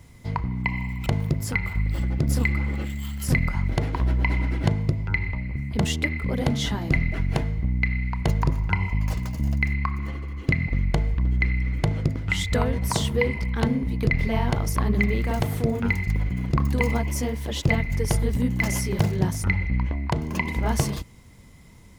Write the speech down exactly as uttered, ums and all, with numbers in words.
Zucker, Zucker, Zucker. Im Stück oder in Scheiben. Stolz schwillt an wie Geplärr aus einem Megafon. Duracell verstärktes Revue passieren lassen. Und was ich